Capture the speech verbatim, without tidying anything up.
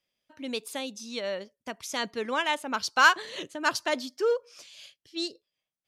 Le médecin, il dit euh, « T'as poussé un peu loin, là, ça marche pas. Ça marche pas du tout. » Puis,